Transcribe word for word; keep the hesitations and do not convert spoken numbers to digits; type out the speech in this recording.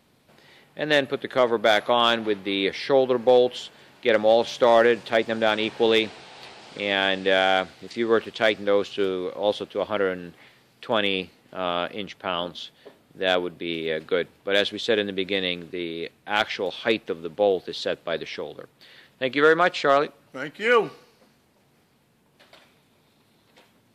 And then put the cover back on with the shoulder bolts, get them all started, tighten them down equally. And uh, if you were to tighten those to also to one hundred twenty uh, inch pounds, that would be uh, good. But as we said in the beginning, the actual height of the bolt is set by the shoulder. Thank you very much, Charlie. Thank you.